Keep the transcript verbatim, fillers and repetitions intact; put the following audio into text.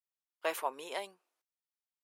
reformering